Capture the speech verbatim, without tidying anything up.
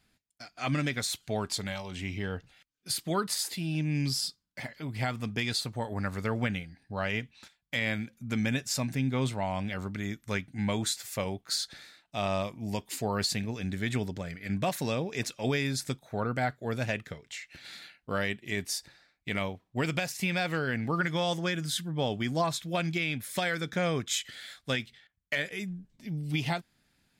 I'm going to make a sports analogy here. Sports teams have the biggest support whenever they're winning, right? And the minute something goes wrong, everybody, like most folks, uh, look for a single individual to blame. In Buffalo, it's always the quarterback or the head coach, right? It's, you know, we're the best team ever and we're going to go all the way to the Super Bowl. We lost one game, fire the coach. Like, we have